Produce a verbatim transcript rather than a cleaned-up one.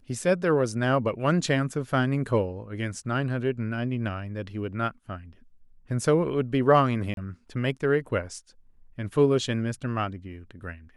He said there was now but one chance of finding coal against nine hundred ninety-nine that he would not find it, and so it would be wrong in him to make the request, and foolish in Mister Montague to grant it.